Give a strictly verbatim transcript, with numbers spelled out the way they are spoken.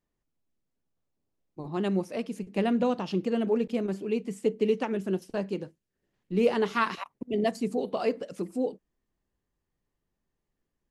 ما هو انا موافقاكي في الكلام دوت، عشان كده انا بقول لك هي مسؤوليه الست. ليه تعمل في نفسها كده؟ ليه انا هحمل نفسي فوق طاقت في فوق